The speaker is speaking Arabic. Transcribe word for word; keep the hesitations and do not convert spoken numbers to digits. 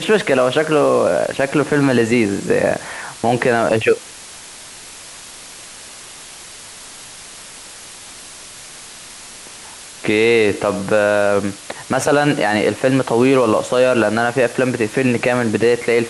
مش مشكلة، هو شكله شكله فيلم لذيذ، ممكن ابقى اشوف. اوكي طب آم، مثلا يعني الفيلم طويل ولا قصير؟ لان انا في افلام بتقفلني كامل بداية تلاقي